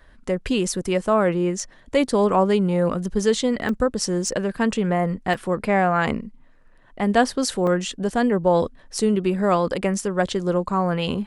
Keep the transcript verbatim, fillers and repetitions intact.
their peace with the authorities, they told all they knew of the position and purposes of their countrymen at Fort Caroline. And thus was forged the thunderbolt soon to be hurled against the wretched little colony.